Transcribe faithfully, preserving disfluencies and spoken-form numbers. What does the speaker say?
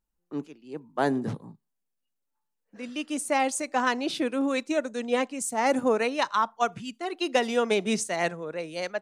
ان کے لیے بند ہو. دلی کی سیر سے کہانی شروع ہوئی تھی اور دنیا کی سیر ہو رہی ہے، آپ اور بھیتر کی گلیوں میں بھی سیر ہو رہی ہے.